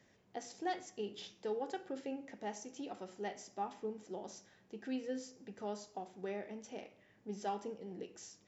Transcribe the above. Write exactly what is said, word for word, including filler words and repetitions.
as flats age the waterproofing capacity of a flat's bathroom floors decreases because of wear and tear resulting in leaks